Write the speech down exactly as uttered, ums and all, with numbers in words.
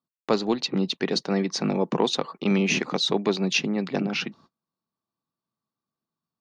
Позвольте мне теперь остановиться на вопросах, имеющих особое значение для нашей